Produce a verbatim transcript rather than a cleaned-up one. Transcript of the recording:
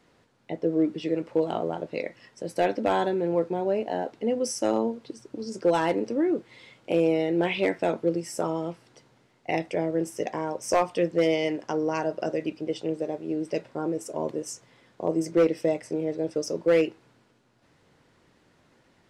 at the root because you're going to pull out a lot of hair. So I started at the bottom and worked my way up, and it was so just it was just gliding through, and my hair felt really soft after I rinsed it out, softer than a lot of other deep conditioners that I've used that promise all this all these great effects and your hair's going to feel so great.